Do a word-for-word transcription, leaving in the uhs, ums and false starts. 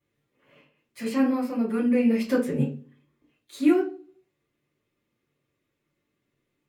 著者のその分類の一つに気を